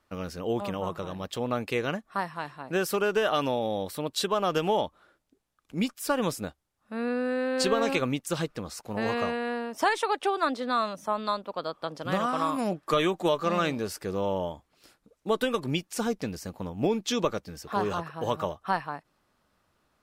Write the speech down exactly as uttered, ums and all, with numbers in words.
だからですね、大きなお墓が、まあ、長男系がね。はいはいはい。で、それで、あの、その千花でも、みっつありますね。へー。千花家がみっつ入ってます、このお墓。へー。最初が長男、次男、三男とかだったんじゃないのかな。なのかよくわからないんですけど、うん、まあ、とにかくみっつ入ってるんですね。この門中墓って言うんですよ、こういうお墓は。はいはい。